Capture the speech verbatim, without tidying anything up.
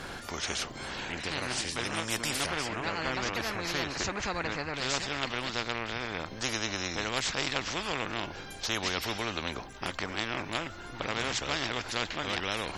Pues eso. Integrarse. De mimetizas. Son muy favorecedores. Te voy a hacer una pregunta, Carlos Herrera. Digue, digue, digue. ¿Pero vas a ir al fútbol o no? Sí, voy al fútbol el domingo. ¿A qué menos mal? Para ver a España contra España. Claro.